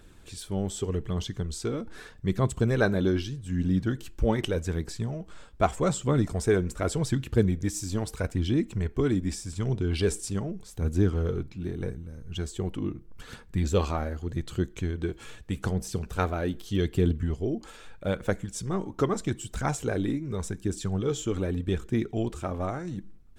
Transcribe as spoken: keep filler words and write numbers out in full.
qui se font sur le plancher comme ça, mais quand tu prenais l'analogie du leader qui pointe la direction, parfois, souvent, les conseils d'administration, c'est eux qui prennent les décisions stratégiques, mais pas les décisions de gestion, c'est-à-dire euh, la, la, la gestion tout, des horaires ou des trucs, de, des conditions de travail, qui a quel bureau. Euh, fait qu'ultimement, comment est-ce que tu traces la ligne dans cette question-là sur la liberté au travail?